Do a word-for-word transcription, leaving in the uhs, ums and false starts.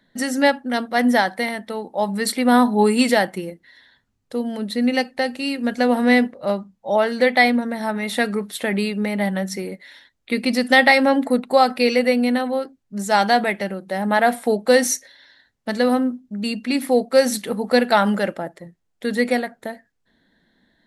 जिसमें अपन अपन जाते हैं तो ऑब्वियसली वहां हो ही जाती है। तो मुझे नहीं लगता कि मतलब हमें ऑल द टाइम हमें हमेशा ग्रुप स्टडी में रहना चाहिए, क्योंकि जितना टाइम हम खुद को अकेले देंगे ना वो ज्यादा बेटर होता है। हमारा फोकस, मतलब हम डीपली फोकस्ड होकर काम कर पाते हैं। तुझे क्या लगता है?